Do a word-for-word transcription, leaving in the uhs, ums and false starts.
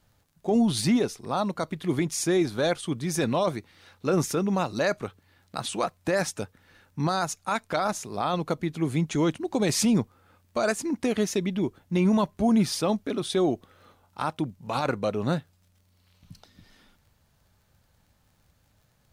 com Uzias, lá no capítulo vinte e seis, verso dezenove, lançando uma lepra na sua testa. Mas Acás, lá no capítulo vinte e oito, no comecinho, parece não ter recebido nenhuma punição pelo seu ato bárbaro, né?